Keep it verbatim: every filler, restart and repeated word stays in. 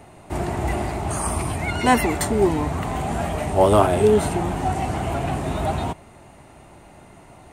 Life 我吐了嗎？我都係。